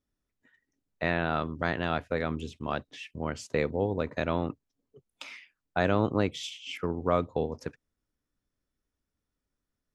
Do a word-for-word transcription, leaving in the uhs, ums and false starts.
And um, right now, I feel like I'm just much more stable. Like I don't, I don't like struggle to